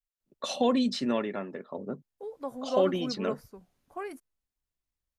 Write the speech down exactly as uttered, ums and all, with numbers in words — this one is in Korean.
커리지널이라는 데를 가거든. 어? 나 거기 나도 거기 커리지널. 몰랐어. 커리